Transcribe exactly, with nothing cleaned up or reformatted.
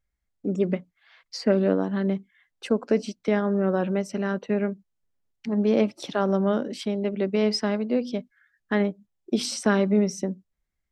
gibi söylüyorlar. Hani çok da ciddiye almıyorlar. Mesela atıyorum bir ev kiralama şeyinde bile bir ev sahibi diyor ki hani iş sahibi misin?